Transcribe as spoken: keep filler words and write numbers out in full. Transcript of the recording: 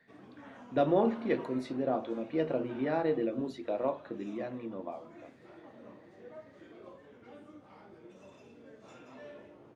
Da molti è considerato una pietra miliare della musica rock degli anni novanta.